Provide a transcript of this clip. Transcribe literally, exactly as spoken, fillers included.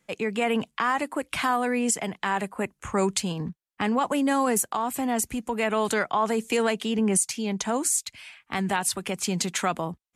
that you're getting adequate calories and adequate protein. And what we know is often as people get older, all they feel like eating is tea and toast, and that's what gets you into trouble.